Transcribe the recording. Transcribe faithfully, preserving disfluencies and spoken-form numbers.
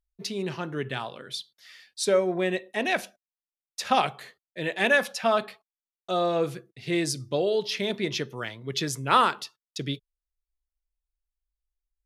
nineteen hundred dollars. So when N F Tuck, an N F Tuck of his bowl championship ring, which is not to be